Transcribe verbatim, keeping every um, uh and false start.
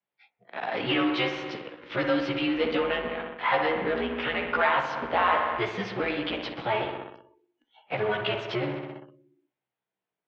Uh, you know, just for those of you that don't uh, haven't really kind of grasped that, this is where you get to play. Everyone gets to